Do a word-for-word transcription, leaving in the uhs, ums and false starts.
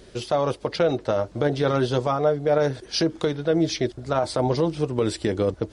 Została rozpoczęta, będzie realizowana w miarę szybko i dynamicznie dla samorządu lubelskiego.